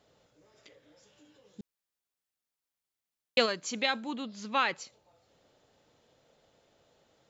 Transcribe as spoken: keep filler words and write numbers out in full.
Тебя будут звать.